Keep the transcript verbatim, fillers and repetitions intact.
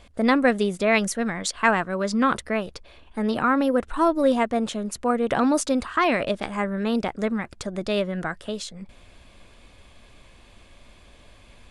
The number of these daring swimmers, however, was not great, and the army would probably have been transported almost entire if it had remained at Limerick till the day of embarkation.